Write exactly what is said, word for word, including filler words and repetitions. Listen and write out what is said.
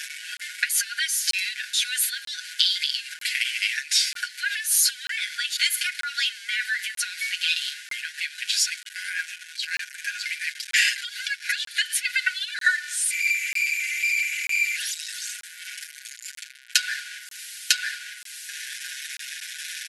I saw this dude. He was level eighty. Okay, and? What a sweat. Like, this guy probably never gets off the game. You know, people could just, like, have levels, right? Like, that doesn't mean they play. Oh my god, that's even worse.